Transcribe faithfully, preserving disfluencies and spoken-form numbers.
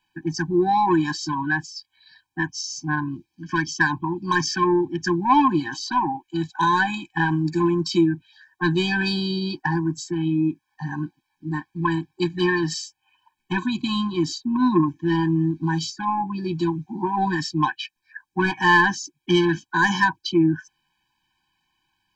It's a warrior soul. That's, that's um, for example, my soul, it's a warrior soul. If I am going to a very, I would say, um, that when, if there is, everything is smooth, then my soul really don't grow as much. Whereas if I have to